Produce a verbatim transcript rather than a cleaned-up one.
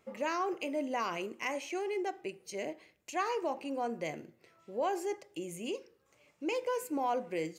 Ground in a line as shown in the picture. Try walking on them. Was it easy? Make a small bridge